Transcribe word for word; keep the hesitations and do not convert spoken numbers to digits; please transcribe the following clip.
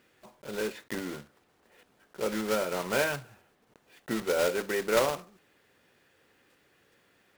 eller sku. Skal du være med? Skulle været bli bra?